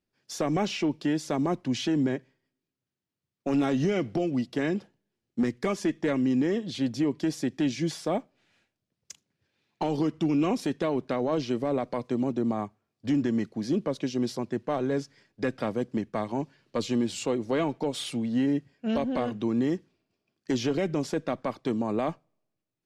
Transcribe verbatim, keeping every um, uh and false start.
Ça m'a choqué, ça m'a touché, mais on a eu un bon week-end. Mais quand c'est terminé, j'ai dit, OK, c'était juste ça. En retournant, c'était à Ottawa, je vais à l'appartement de ma, d'une de mes cousines parce que je ne me sentais pas à l'aise d'être avec mes parents, parce que je me voyais encore souillé, mm-hmm. pas pardonné. Et je reste dans cet appartement-là.